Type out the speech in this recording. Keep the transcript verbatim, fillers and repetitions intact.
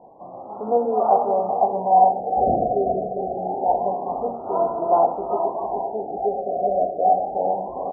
For me, as a, as a nurse, it's really, really like making history, if you like, because it's a completely different image.